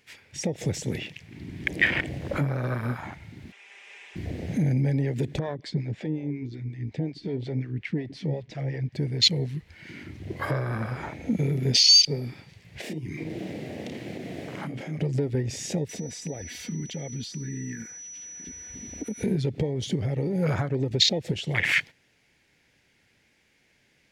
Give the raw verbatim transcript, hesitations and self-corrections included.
selflessly. Uh, and many of the talks and the themes and the intensives and the retreats all tie into this over uh, uh, this uh, theme of how to live a selfless life, which obviously uh, is opposed to how to uh, how to live a selfish life.